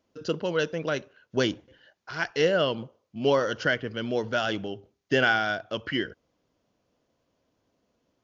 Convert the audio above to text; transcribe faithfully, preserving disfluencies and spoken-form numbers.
to the point where they think like, wait, I am more attractive and more valuable than I appear.